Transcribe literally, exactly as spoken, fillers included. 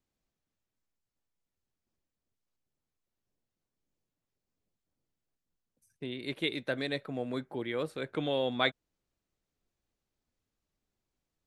Sí, es que y también es como muy curioso, es como Mike.